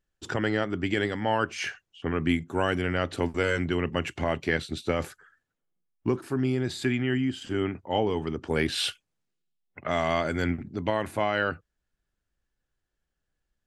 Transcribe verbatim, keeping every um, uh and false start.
It's coming out in the beginning of March, so I'm going to be grinding it out till then, doing a bunch of podcasts and stuff. Look for me in a city near you soon, all over the place. Uh, and then the bonfire.